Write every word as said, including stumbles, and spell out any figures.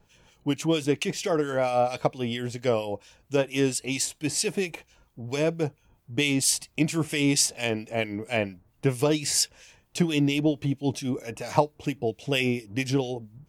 which was a Kickstarter uh, a couple of years ago that is a specific web-based interface and and and device to enable people to uh, to help people play digital